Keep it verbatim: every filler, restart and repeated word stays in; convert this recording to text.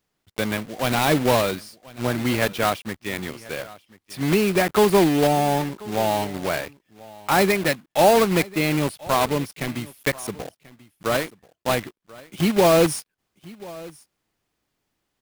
than when I was when we had Josh McDaniels there. To me, that goes a long, long way. I think that all of McDaniels' problems can be fixable, right? Like, he was, he was